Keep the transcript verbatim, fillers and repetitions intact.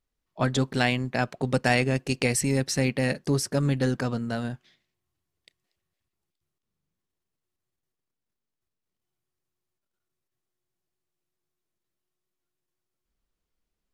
और जो क्लाइंट आपको बताएगा कि कैसी वेबसाइट है, तो उसका मिडल का बंदा मैं।